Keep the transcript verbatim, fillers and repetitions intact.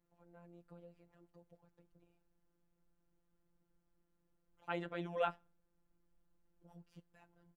วันนี้ก็ยังเห็นทำตัวปกตินี่ใครจะไปรู้ล่ะว่าเขาคิดแบบนั้น